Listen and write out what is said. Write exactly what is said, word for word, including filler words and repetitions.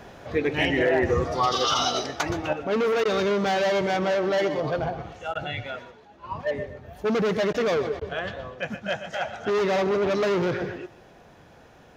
ਤੇ ਦਿਖਾਈ ਦੇ ਰਹੀ ਦੋ ਸਵਾਰ ਦਾ ਕੰਮ ਮੈਨੂੰ ਬੜਾ ਜਾਂਦਾ ਕਿ ਮੈਂ ਲੈ ਕੇ ਮੈਂ ਮੈਂ ਲੈ ਕੇ ਪਹੁੰਚਣਾ ਯਾਰ ਹੈ ਕਰ ਉਹ ਮੈਂ ਦੇਖਾ ਕਿੱਥੇ ਗਾਓ ਹੈ ਇਹ ਗੱਲ ਉਹ ਗੱਲ ਲੱਗੇ ਫਿਰ